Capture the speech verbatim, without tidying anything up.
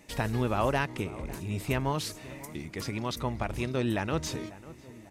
esta nueva hora que iniciamos y que seguimos compartiendo en la noche.